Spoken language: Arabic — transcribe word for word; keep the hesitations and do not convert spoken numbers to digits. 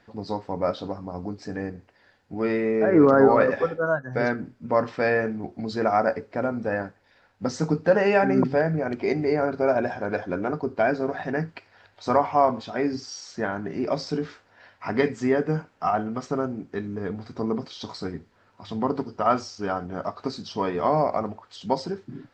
نظافة بقى شبه معجون سنان ايوه ايوه، كل وروائح، ده انا هجهزه. فاهم، برفان، مزيل عرق، الكلام ده يعني. بس كنت انا ايه يعني، امم. فاهم يعني، كأني ايه يعني طالع رحلة رحلة اللي انا كنت عايز اروح هناك. بصراحة مش عايز يعني ايه اصرف حاجات زيادة على مثلا المتطلبات الشخصية، عشان برضه كنت عايز يعني اقتصد شوية. اه انا ما كنتش بصرف،